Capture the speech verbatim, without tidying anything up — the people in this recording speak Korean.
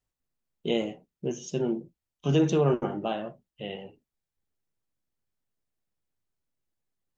예. 그래서 저는 부정적으로는 안 봐요. 예.